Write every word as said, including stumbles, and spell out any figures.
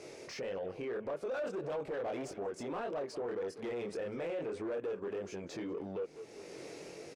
channel here. But for those that don't care about esports, you might like story-based games, and man, does Red Dead Redemption two look